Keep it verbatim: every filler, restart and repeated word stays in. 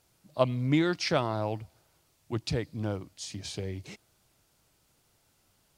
A mere child would take notes, you see.